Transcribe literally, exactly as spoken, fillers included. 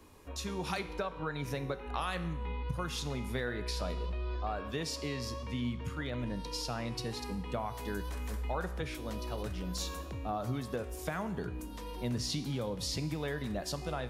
too hyped up or anything, but I'm personally very excited. Uh, this is the preeminent scientist and doctor in artificial intelligence, uh, who is the founder and the C E O of Singularity Net, something I've